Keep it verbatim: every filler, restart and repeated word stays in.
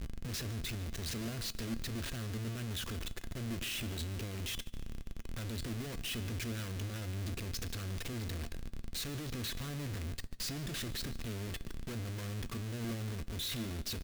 The seventeenth is the last date to be found in the manuscript on which she was engaged, and as the watch of the drowned man indicates the time of his death, so does this final date seem to fix the period when the mind could no longer pursue its